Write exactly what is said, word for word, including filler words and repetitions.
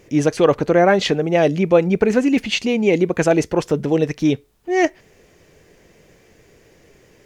из актеров, которые раньше на меня либо не производили впечатления, либо казались просто довольно-таки... Э.